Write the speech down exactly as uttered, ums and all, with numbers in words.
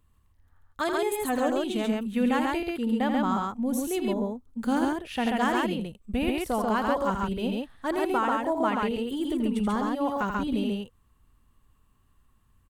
અન્ય સ્થળોની જેમ યુનાઇટેડ કિંગડમમાં મુસ્લિમો ઘર શણગારીને, ભેટ સોગાદો આપીને અને બાળકો માટે ઈદ મિજબાનીઓ આપીને